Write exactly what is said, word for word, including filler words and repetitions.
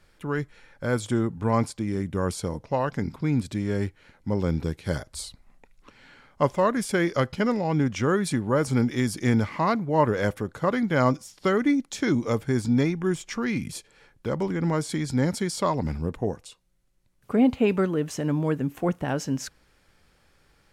as do Bronx D A Darcel Clark and Queens D A Melinda Katz. Authorities say a Kinnelon, New Jersey resident is in hot water after cutting down thirty-two of his neighbor's trees. W N Y C's Nancy Solomon reports. Grant Haber lives in a more than four thousand